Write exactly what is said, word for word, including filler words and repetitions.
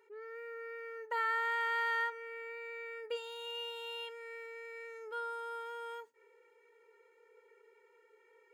bam bim boo.